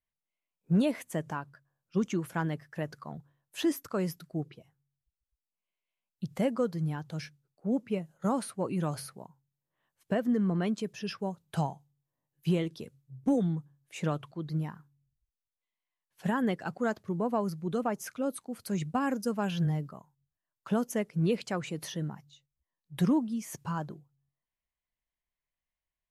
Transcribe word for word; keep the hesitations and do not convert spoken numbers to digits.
Nie chcę tak, rzucił Franek kredką. Wszystko jest głupie. I tego dnia toż głupie rosło i rosło. W pewnym momencie przyszło to, wielkie bum w środku dnia. Franek akurat próbował zbudować z klocków coś bardzo ważnego. Klocek nie chciał się trzymać. Drugi spadł.